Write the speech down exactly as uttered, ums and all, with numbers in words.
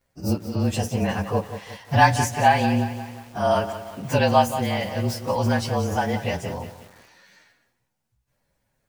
zúčastníme ako hráči z krajín, ktoré vlastne Rusko označilo za nepriateľov.